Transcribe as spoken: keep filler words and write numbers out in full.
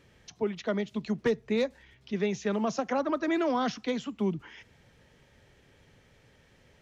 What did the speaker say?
politicamente do que o P T, que vem sendo massacrado, mas também não acho que é isso tudo.